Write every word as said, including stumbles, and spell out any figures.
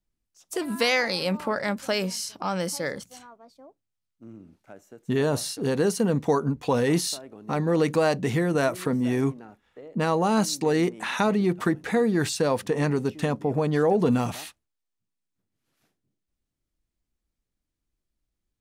It's a very important place on this earth. Yes, it is an important place. I'm really glad to hear that from you. Now, lastly, how do you prepare yourself to enter the temple when you're old enough?